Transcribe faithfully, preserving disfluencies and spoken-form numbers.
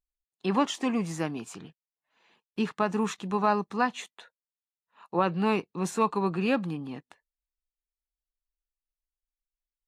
И вот что люди заметили. Их подружки, бывало, плачут. У одной высокого гребня нет.